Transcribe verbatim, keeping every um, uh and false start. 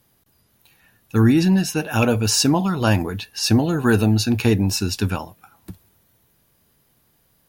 The reason is that out of a similar language, similar rhythms and cadences develop.